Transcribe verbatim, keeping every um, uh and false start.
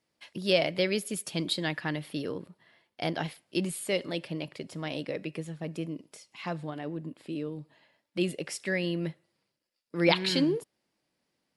Yeah, there is this tension I kind of feel, and I f- it is certainly connected to my ego because if I didn't have one, I wouldn't feel these extreme Mm. reactions.